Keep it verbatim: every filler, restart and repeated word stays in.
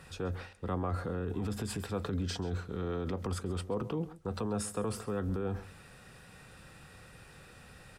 w ramach inwestycji strategicznych dla polskiego sportu. Natomiast starostwo jakby